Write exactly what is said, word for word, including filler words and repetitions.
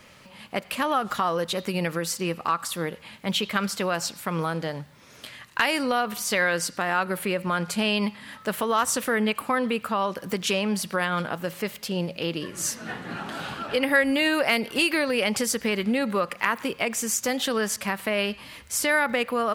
at Kellogg College at the University of Oxford, and she comes to us from London. I loved Sarah's biography of Montaigne. The philosopher Nick Hornby called the James Brown of the fifteen eighties. In her new and eagerly anticipated new book, At the Existentialist Cafe, Sarah Bakewell